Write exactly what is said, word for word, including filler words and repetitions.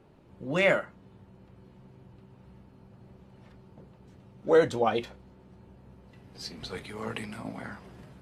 Where? Where, Dwight? Seems like you already know where.